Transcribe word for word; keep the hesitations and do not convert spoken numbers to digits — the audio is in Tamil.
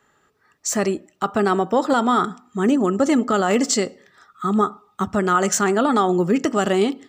சரி, அப்போ நாம் போகலாமா? மணி ஒன்பதே முக்கால் ஆயிடுச்சு. ஆமாம், அப்போ நாளைக்கு சாயங்காலம் நான் உங்கள் வீட்டுக்கு வர்றேன்.